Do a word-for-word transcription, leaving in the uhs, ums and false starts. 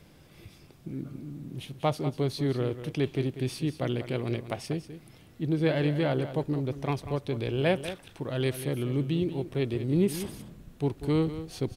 Je passe un peu sur euh, toutes les péripéties par lesquelles on est passé. Il nous est arrivé à l'époque même de transporter des lettres pour aller faire le lobbying auprès des ministres pour que ce